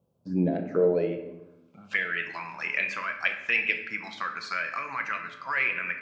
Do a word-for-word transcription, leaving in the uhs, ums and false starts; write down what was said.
naturally. Very lonely, and so I I think if people start to say, "Oh, my job is great," and then they